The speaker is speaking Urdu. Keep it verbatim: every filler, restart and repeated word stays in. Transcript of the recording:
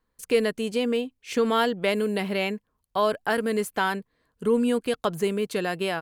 اس کے نتیجے میں شمال بین النہرین اور ارمنستان رومیوں کے قبضے میں چلا گیا۔